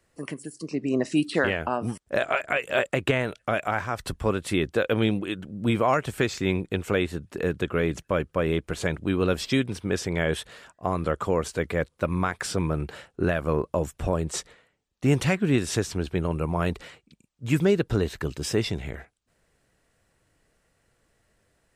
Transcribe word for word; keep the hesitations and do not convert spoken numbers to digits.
and consistently being a feature yeah. of. I, I, again, I, I have to put it to you. I mean, we've artificially inflated uh, the grades by, by eight percent. We will have students missing out on their course that get the maximum level of points. The integrity of the system has been undermined. You've made a political decision here.